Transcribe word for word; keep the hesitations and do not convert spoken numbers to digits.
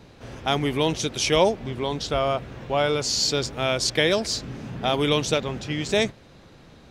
And we've launched at the show. We've launched our wireless uh, scales. Uh, we launched that on Tuesday.